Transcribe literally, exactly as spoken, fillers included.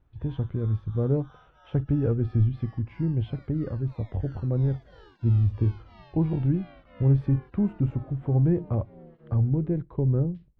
Chaque pays avait ses valeurs, chaque pays avait ses us et coutumes, et chaque pays avait sa propre manière d'exister. Aujourd'hui, on essaie tous de se conformer à un modèle commun